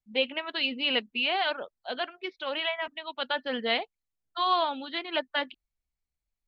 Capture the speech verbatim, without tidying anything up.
देखने में तो इजी लगती है, और अगर उनकी स्टोरी लाइन अपने को पता चल जाए तो मुझे नहीं लगता